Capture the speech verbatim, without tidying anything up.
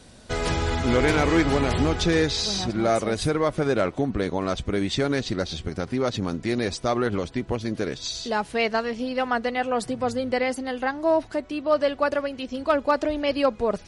Lorena Ruiz, buenas noches. Buenas La Reserva Federal cumple con las previsiones y las expectativas y mantiene estables los tipos de interés. La Fed ha decidido mantener los tipos de interés en el rango objetivo del cuatro coma veinticinco al cuatro coma cinco por